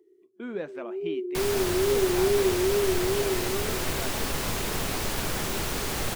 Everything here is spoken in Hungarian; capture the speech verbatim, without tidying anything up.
Ő ezzel a hét évvel